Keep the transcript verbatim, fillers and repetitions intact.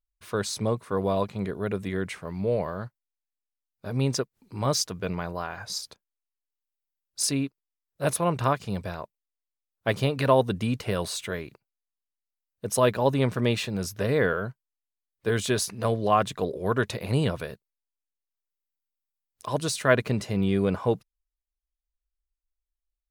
First smoke for a while can get rid of the urge for more. That means it must have been my last. See, that's what I'm talking about. I can't get all the details straight. It's like all the information is there. There's just no logical order to any of it. I'll just try to continue and hope